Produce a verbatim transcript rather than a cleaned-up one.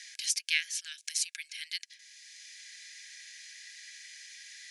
Just a guess, laughed the superintendent.